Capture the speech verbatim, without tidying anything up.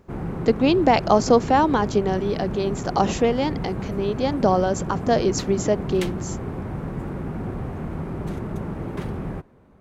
The greenback also fell marginally against the Australian and Canadian dollars after its recent gains.